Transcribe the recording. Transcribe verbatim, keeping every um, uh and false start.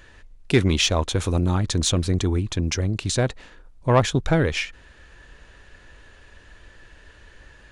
"Give me shelter for the night and something to eat and drink," he said, "or I shall perish."